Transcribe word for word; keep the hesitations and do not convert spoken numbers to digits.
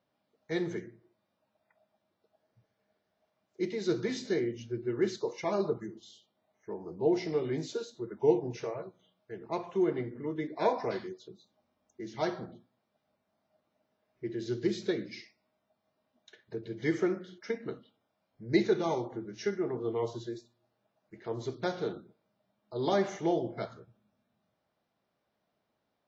envy. It is at this stage that the risk of child abuse, from emotional incest with a golden child and up to and including outright incest, is heightened. It is at this stage that the different treatment meted out to the children of the narcissist becomes a pattern, a lifelong pattern.